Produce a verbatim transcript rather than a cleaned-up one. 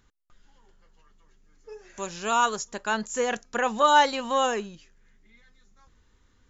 пожалуйста концерт проваливай